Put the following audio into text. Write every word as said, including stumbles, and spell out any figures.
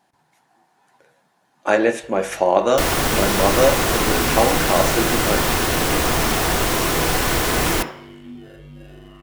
I left my father, my mother, and the town castle behind.